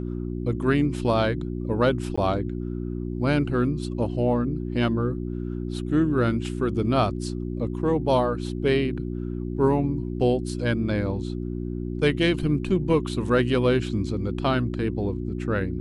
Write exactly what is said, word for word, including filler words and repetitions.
a green flag, a red flag, lanterns, a horn, hammer, screw wrench for the nuts, a crowbar, spade, broom, bolts, and nails. They gave him two books of regulations and a timetable of the train.